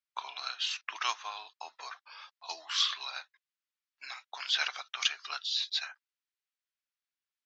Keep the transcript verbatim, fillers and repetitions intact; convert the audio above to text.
škole studoval obor housle na konzervatoři v Lecce.